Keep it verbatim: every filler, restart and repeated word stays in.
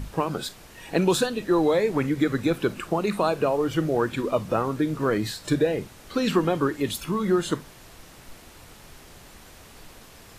Promise. And we'll send it your way when you give a gift of twenty-five dollars or more to Abounding Grace today. Please remember, it's through your support